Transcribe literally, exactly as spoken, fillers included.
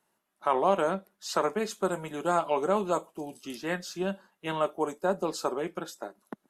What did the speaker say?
Alhora, serveix per a millorar el grau d'autoexigència en la qualitat del servei prestat.